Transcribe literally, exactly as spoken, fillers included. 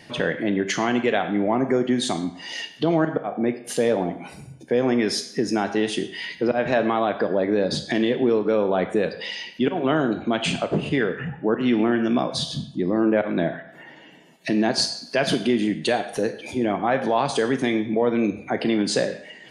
and you're trying to get out and you want to go do something, don't worry about make, failing. Failing is, is not the issue, because I've had my life go like this, and it will go like this. You don't learn much up here. Where do you learn the most? You learn down there. And that's, that's what gives you depth. That, you know, I've lost everything more than I can even say.